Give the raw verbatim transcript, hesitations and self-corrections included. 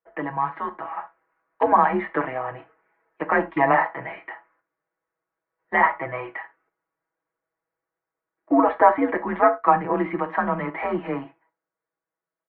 ajattelemaan sotaa, omaa historiaani ja kaikkia lähteneitä. Lähteneitä. Kuulostaa siltä, kuin rakkaani olisivat sanoneet hei hei.